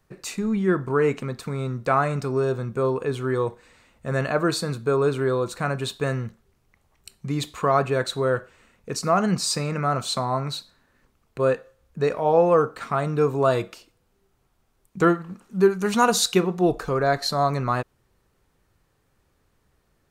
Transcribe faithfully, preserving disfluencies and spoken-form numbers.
A two-year break in between Dying to Live and Bill Israel, and then ever since Bill Israel, it's kind of just been these projects where it's not an insane amount of songs, but they all are kind of like, they're, they're, there's not a skippable Kodak song in my